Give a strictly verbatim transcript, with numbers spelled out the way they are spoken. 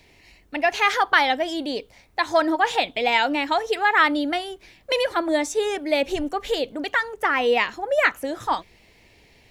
มันก็แค่เข้าไปแล้วก็อีดิทแต่คนเขาก็เห็นไปแล้วไงเขาคิดว่าร้านนี้ไม่ไม่มีความมืออาชีพเลยพิมพ์ก็ผิดดูไม่ตั้งใจอ่ะเขาไม่อยากซื้อของ